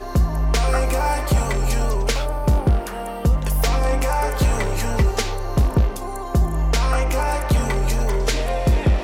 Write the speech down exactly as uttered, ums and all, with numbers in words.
I got you, you. If I got you, you. I got you, you.